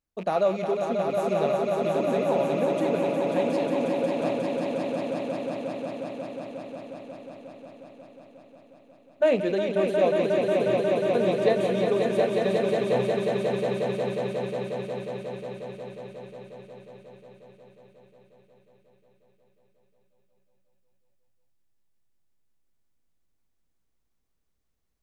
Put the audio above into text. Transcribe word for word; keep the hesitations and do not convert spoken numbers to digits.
不达到一周去一次的，你都没有，你没有这个排泄物。那你觉得一周需要多久？那你坚持一周之前，